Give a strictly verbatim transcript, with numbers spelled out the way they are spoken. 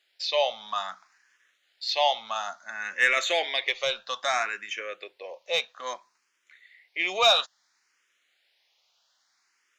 somma, somma, eh, è la somma che fa il totale, diceva Totò. Ecco, il welfare